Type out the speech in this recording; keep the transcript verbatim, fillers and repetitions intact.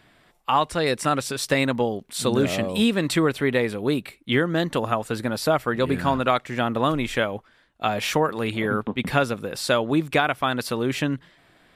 I'll tell you, it's not a sustainable solution. No. Even two or three days a week, your mental health is going to suffer. You'll yeah. be calling the Doctor John Deloney show uh, shortly here because of this. So we've got to find a solution.